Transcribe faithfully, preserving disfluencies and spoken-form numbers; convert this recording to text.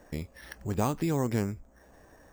Without the organ,